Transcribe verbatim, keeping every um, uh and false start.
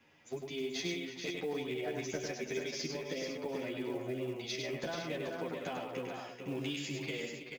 V dieci e poi a distanza di brevissimo tempo la Juve V undici. Entrambi hanno portato modifiche